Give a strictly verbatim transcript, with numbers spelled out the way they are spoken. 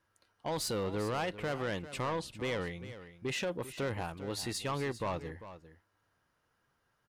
Also, the Right Reverend Charles Baring, Bishop of Durham, was his younger brother.